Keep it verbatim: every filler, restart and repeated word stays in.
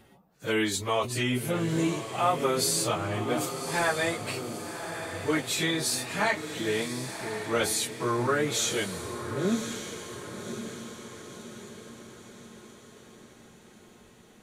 There is not even the other side of panic, which is hackling respiration.